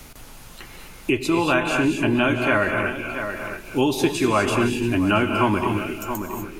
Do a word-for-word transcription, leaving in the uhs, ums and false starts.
It's all action and no character, all situation and no comedy.